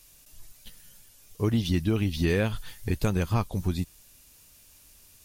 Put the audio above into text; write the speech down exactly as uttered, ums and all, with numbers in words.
Olivier Derivière est un des rares compositeurs